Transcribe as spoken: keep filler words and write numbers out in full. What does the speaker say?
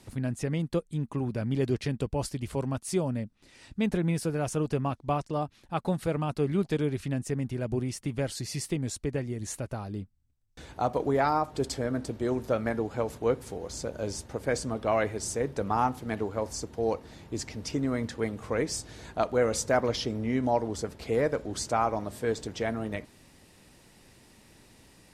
Il finanziamento includa milleduecento posti di formazione, mentre il ministro della Salute Mark Butler ha confermato gli ulteriori finanziamenti laburisti verso i sistemi ospedalieri statali. Uh, but we are determined to build the mental health workforce. As Professor McGorry has said, demand for mental health support is continuing to increase. Uh, we're establishing new models of care that will start on the first of January next.